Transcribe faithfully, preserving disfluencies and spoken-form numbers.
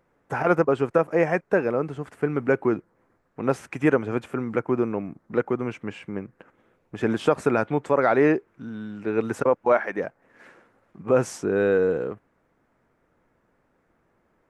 استحاله تبقى شفتها في اي حته غير لو انت شفت فيلم بلاك ويدو. والناس كتيره ما شافتش فيلم بلاك ويدو، انه بلاك ويدو مش مش من مش اللي الشخص اللي هتموت تتفرج عليه ل- غير لسبب واحد يعني. بس آه،